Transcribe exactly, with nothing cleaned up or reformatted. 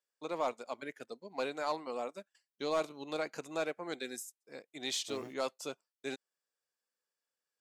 vardı Amerika'da bu. Marine almıyorlardı. Diyorlardı bunlara kadınlar yapamıyor deniz e, iniş tur, yatı, deniz